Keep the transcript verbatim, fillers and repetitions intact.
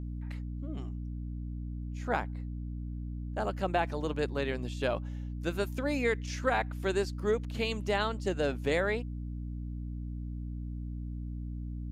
Hmm. Trek. That'll come back a little bit later in the show. The, the three-year trek for this group came down to the very